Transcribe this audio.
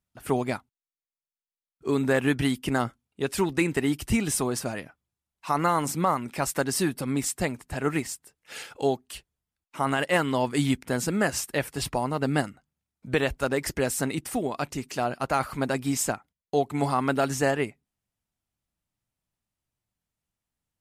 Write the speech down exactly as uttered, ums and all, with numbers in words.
fråga. Under rubrikerna "Jag trodde inte det gick till så i Sverige", "Hanna och hans man kastades ut som misstänkt terrorist" och "Han är en av Egyptens mest efterspanade män", berättade Expressen i två artiklar att Ahmed Agisa och Mohammed Al-Zeri